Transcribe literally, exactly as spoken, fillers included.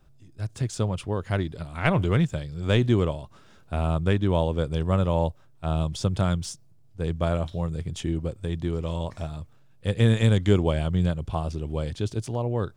that takes so much work. How do you, I don't do anything. They do it all. Um, they do all of it. They run it all. Um, sometimes they bite off more than they can chew, but they do it all uh, in, in a good way. I mean that in a positive way. It's just, it's a lot of work.